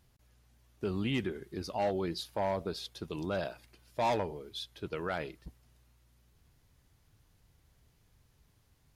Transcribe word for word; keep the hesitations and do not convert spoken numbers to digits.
The leader is always farthest to the left, followers to the right.